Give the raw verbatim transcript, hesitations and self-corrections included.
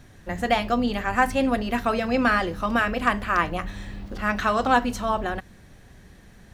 นักแสดงก็มีนะคะถ้าเช่นวันนี้ถ้าเขายังไม่มาหรือเขามาไม่ทันถ่ายเนี่ยทางเขาก็ต้องรับผิดชอบแล้วนะ